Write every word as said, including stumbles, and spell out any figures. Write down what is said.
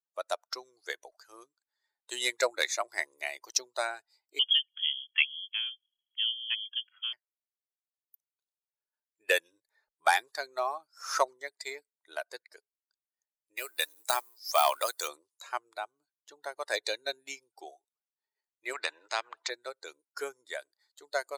và tập trung về một hướng. Tuy nhiên trong đời sống hàng ngày của chúng ta, định bản thân nó không nhất thiết là tích cực. Nếu định tâm vào đối tượng tham đắm, chúng ta có thể trở nên điên cuồng. Nếu định tâm trên đối tượng cơn giận, chúng ta có